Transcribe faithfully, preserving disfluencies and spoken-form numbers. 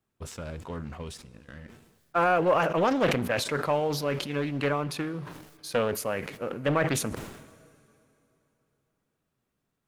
with uh, Gordon hosting it, right? Uh, well, a lot of like investor calls, like you know, you can get onto. So it's like uh, there might be some